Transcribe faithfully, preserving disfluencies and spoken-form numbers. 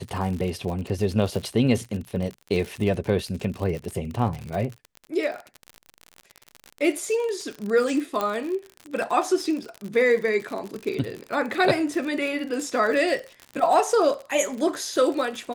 the time-based one, because there's no such thing as infinite if the other person can play at the same time, right? Yeah. It seems really fun, but it also seems very, very complicated. I'm kind of intimidated to start it, but also, it looks so much fun.